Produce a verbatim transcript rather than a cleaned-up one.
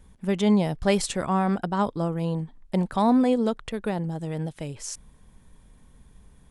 Virginia placed her arm about Laureen and calmly looked her grandmother in the face.